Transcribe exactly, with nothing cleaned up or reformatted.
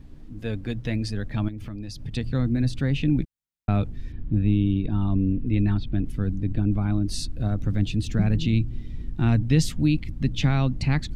the good things that are coming from this particular administration. We talked about the um, the announcement for the gun violence uh, prevention strategy. Uh, this week, the child tax